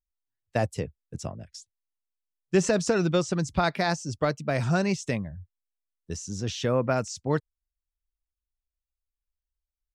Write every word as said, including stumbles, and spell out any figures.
That too. It's all next. This episode of the Bill Simmons Podcast is brought to you by Honey Stinger. This is a show about sports.